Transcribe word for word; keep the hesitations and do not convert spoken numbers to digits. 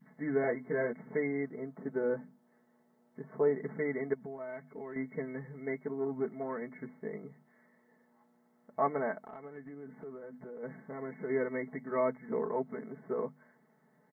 To do that, you can have it fade into the, just fade, fade into black, or you can make it a little bit more interesting. I'm gonna, I'm gonna do it so that, uh, I'm gonna show you how to make the garage door open, so